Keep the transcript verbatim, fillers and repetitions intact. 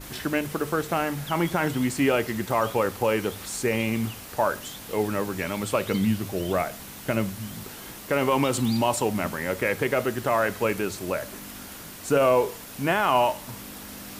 instrument for the first time, how many times do we see like a guitar player play the same parts over and over again, almost like a musical rut, kind of, kind of almost muscle memory. Okay, I pick up a guitar, I play this lick. So now